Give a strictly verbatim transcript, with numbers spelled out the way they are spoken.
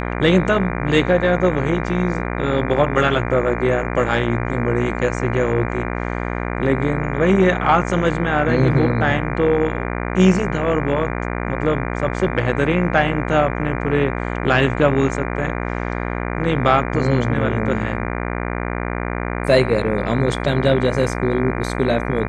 लेकिन तब देखा जाए तो वही चीज अ, बहुत बड़ा लगता था कि यार पढ़ाई इतनी बड़ी कैसे क्या होगी। लेकिन वही है, आज समझ में आ रहा है हम्म कि वो हम्म टाइम तो इजी था और बहुत मतलब सबसे बेहतरीन टाइम था अपने पूरे लाइफ का बोल सकते हैं। नहीं, बात तो हम्म सोचने हम्म वाली तो है। हम्म। सही कह रहे हो। हम उस टाइम जब जैसे स्कूल स्कूल लाइफ में